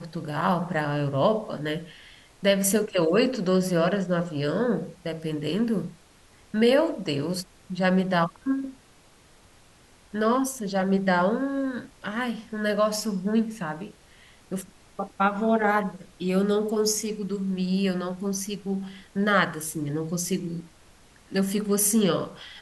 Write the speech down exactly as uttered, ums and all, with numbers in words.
Portugal, para a Europa, né? Deve ser o quê? Oito, doze horas no avião, dependendo. Meu Deus, já me dá, nossa, já me dá um, ai, um negócio ruim, sabe? Eu fico apavorada e eu não consigo dormir, eu não consigo nada, assim, eu não consigo, eu fico assim, ó.